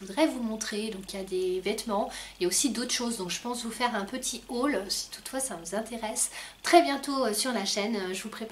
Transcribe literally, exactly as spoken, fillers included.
je voudrais vous montrer. Donc il y a des vêtements, il y a aussi d'autres choses, donc je pense vous faire un petit haul si toutefois ça vous intéresse très bientôt sur la chaîne. Je vous prépare